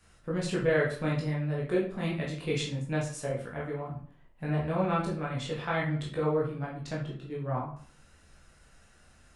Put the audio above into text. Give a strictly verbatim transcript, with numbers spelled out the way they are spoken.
For Mister Bear explained to him that a good plain education is necessary for everyone, and that no amount of money should hire him to go where he might be tempted to do wrong.